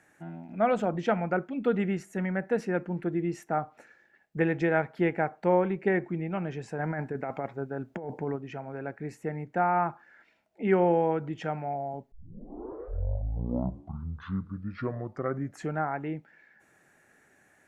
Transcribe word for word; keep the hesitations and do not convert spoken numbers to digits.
mm, non lo so, diciamo dal punto di vista, se mi mettessi dal punto di vista delle gerarchie cattoliche, quindi non necessariamente da parte del popolo, diciamo, della cristianità, io, diciamo, principi, diciamo, tradizionali,